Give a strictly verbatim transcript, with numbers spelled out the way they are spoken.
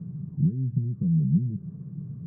raised me from the meanest